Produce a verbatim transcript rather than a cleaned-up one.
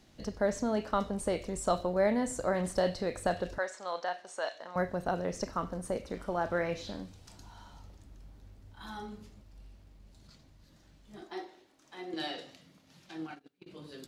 To personally compensate through self-awareness, or instead to accept a personal deficit and work with others to compensate through collaboration? Um, you know, I, I'm the I'm one of the people who's